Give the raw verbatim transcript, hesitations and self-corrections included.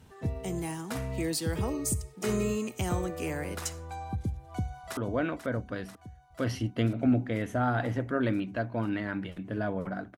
And now, here's your host, Deneen L. Garrett. Lo bueno, pero pues, pues sí tengo como que esa, ese problemita con el ambiente laboral.